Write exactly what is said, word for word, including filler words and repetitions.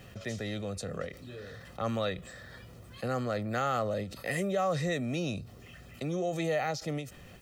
I think that you're going to the right. Yeah. I'm like, and I'm like, nah, like, and y'all hit me. And you over here asking me